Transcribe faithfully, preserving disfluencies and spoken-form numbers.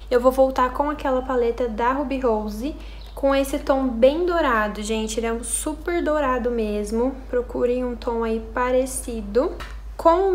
Eu vou voltar com aquela paleta da Ruby Rose, com esse tom bem dourado, gente. Ele é um super dourado mesmo. Procurem um tom aí parecido. Com